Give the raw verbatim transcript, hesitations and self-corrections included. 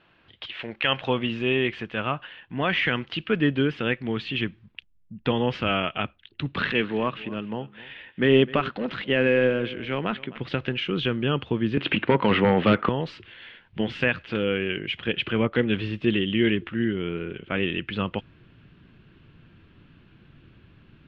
qui font qu'improviser, et cetera. Moi, je suis un petit peu des deux. C'est vrai que moi aussi, j'ai tendance à, à tout prévoir finalement. Mais par contre, il y a, je, je remarque que pour certaines choses, j'aime bien improviser. Typiquement, quand je vais en vacances, bon, certes, euh, je, pré- je prévois quand même de visiter les lieux les plus, euh, enfin, les, les plus importants.